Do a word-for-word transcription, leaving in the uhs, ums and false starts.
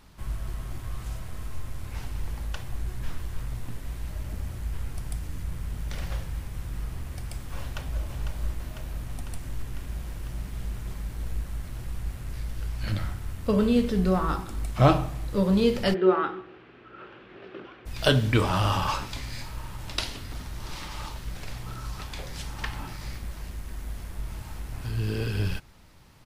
أغنية الدعاء. ها؟ أغنية الدعاء. الدعاء.